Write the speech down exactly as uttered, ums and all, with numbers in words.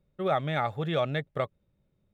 ଆହୁରି ଅନେକ ପ୍ର